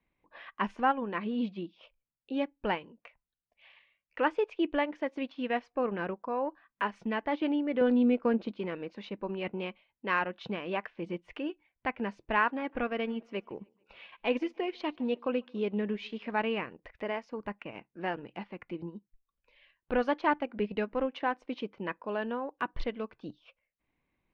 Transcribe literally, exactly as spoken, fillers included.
a svalů na hýždích je plank. Klasický plank se cvičí ve vzporu na rukou a s nataženými dolními končetinami, což je poměrně náročné jak fyzicky, tak na správné provedení cviku. Existuje však několik jednodušších variant, které jsou také velmi efektivní. Pro začátek bych doporučila cvičit na kolenou a předloktích.